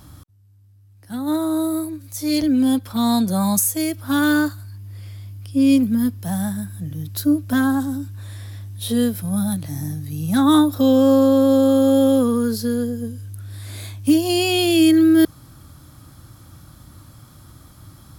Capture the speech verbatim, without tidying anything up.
Quand il me prend dans ses bras, qu'il me parle tout bas, je vois la vie en rose. Il me